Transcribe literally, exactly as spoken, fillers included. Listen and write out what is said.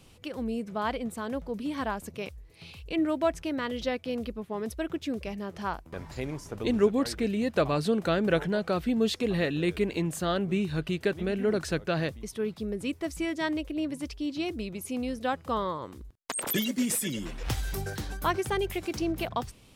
कि उम्मीदवार इंसानों को भी हरा सकें। इन रोबोट्स के मैनेजर के इनकी परफॉर्मेंस पर कुछ यूं कहना था। इन रोबोट्स के लिए तवाज़ुन कायम रखना काफी मुश्किल है, लेकिन इंसान भी हकीकत में लुढ़क सकता है। इस स्टोरी की मजीद तफसील जानने के लिए विजिट कीजिए B B C news dot com. B B C Pakistani cricket team के ऑफ